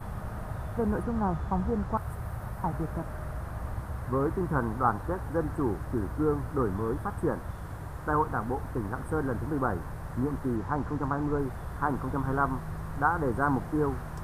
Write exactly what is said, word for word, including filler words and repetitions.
Về nội dung này, phóng viên Quang Hải đề cập. Với tinh thần đoàn kết, dân chủ, kỷ cương, đổi mới, phát triển, Đại hội Đảng bộ tỉnh Lạng Sơn lần thứ mười bảy, nhiệm kỳ hai nghìn không trăm hai mươi đến hai nghìn không trăm hai mươi lăm đã đề ra mục tiêu